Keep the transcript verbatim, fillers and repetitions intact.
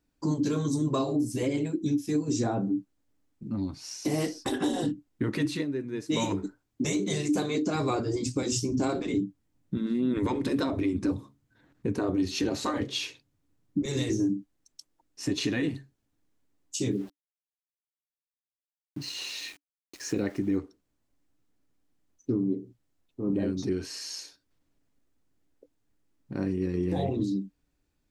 encontramos um baú velho e enferrujado. É, Nossa. E o que tinha dentro desse baú? tem- tem- ele tá meio travado, a gente pode tentar abrir. Hum, vamos tentar abrir então. Tentar abrir. Tira a sorte. Beleza, Você tira aí? tiro. Ixi, o que será que deu? Deixa eu ver. Deixa eu olhar Meu aqui. Deus. Ai, ai, ai. onze.